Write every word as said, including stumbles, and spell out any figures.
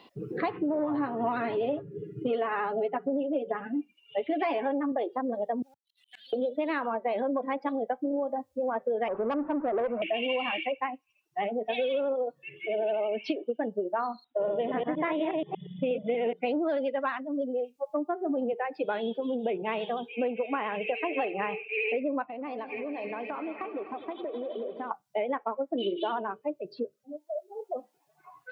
khách mua hàng ngoài ấy thì là người ta cứ nghĩ về giá đấy, cứ rẻ hơn năm bảy trăm là người ta mua. Những cái nào mà rẻ hơn một hai trăm người ta không mua đâu, nhưng mà từ rẻ từ năm trăm trở lên người ta mua hàng sách tay. Đấy, người ta cứ uh, chịu cái phần rủi ro. Uh, về hàng sách tay ấy thì cái người người ta bán cho mình, công suất cho mình, người ta chỉ bảo cho mình bảy ngày thôi, mình cũng bảo cho khách bảy ngày. Thế nhưng mà cái này là cái này nói rõ với khách để cho khách tự lựa lựa chọn. Đấy là có cái phần rủi ro là khách phải chịu.